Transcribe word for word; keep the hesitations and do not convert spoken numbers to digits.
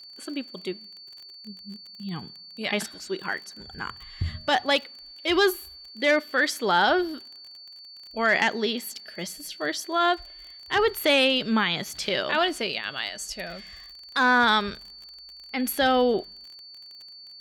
some people do, you know, yeah. high school sweethearts and whatnot. But, like, it was their first love, or at least Chris's first love. I would say Maya's too. I would say, yeah, Maya's too. Um, and so